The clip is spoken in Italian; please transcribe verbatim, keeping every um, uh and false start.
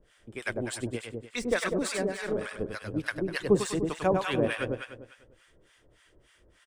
che da acustiche, fischiando così anche il web, la guida guida cosiddetto country web.